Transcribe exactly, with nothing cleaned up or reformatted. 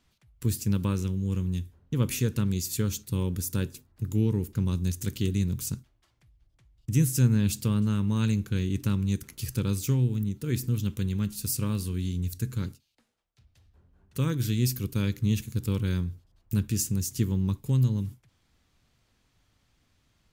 пусть и на базовом уровне. И вообще там есть все, чтобы стать гуру в командной строке Linux. Единственное, что она маленькая и там нет каких-то разжевываний, то есть нужно понимать все сразу и не втыкать. Также есть крутая книжка, которая написана Стивом МакКоннеллом.